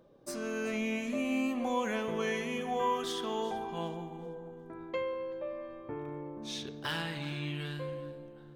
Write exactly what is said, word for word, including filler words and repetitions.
此意蓦然为我守候，是爱